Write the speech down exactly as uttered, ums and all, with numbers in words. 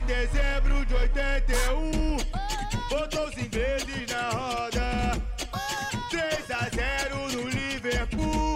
Dezembro de oitenta e um, botou os ingleses na roda, três a zero no Liverpool.